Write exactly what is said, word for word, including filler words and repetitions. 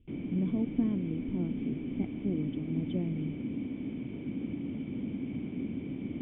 and the whole family party set forward on their journey.